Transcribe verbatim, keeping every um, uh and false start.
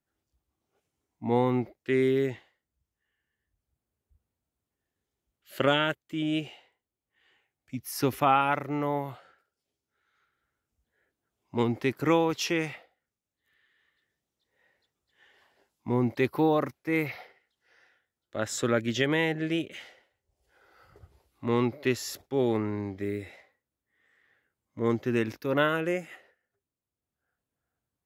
Monte Frati, Pizzofarno, Monte Croce, Monte Corte, Passo Laghi Gemelli, Monte Sponde, Monte del Tonale,